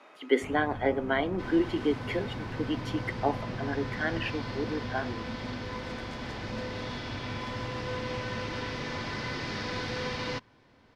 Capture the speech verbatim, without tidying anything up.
die bislang allgemeingültige Kirchenpolitik auf amerikanischem Boden an.